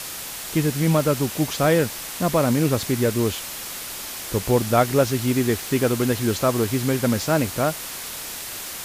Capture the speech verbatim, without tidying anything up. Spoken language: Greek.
και σε τμήματα του Cookshire να παραμείνουν στα σπίτια τους. Το Port Douglas έχει ήδη δεχτεί εκατόν πενήντα χιλιοστά βροχής μέχρι τα μεσάνυχτα